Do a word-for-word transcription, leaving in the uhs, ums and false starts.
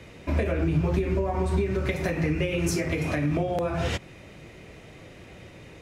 pero al mismo tiempo vamos viendo que está en tendencia, que está en moda.